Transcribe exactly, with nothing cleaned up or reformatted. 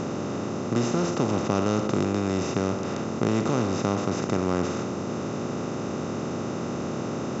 Business took her father to Indonesia, where he got himself a second wife.